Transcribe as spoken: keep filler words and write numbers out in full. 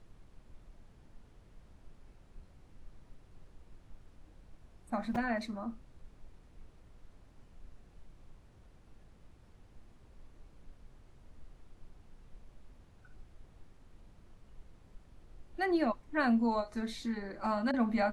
小时代》是吗？那你有看过就是呃那种比较